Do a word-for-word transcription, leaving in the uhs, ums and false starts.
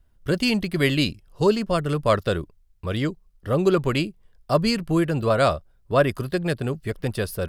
ప్రతి ఇంటికి వెళ్లి హోలీ పాటలు పాడతారు మరియు రంగుల పొడి, అబీర్ పూయడం ద్వారా వారి కృతజ్ఞతను వ్యక్తం చేస్తారు.